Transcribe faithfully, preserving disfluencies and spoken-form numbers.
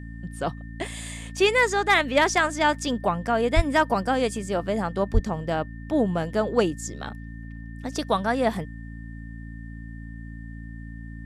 走。其实那时候当然比较像是要进广告业，但你知道广告业其实有非常多不同的部门跟位置嘛，而且广告业很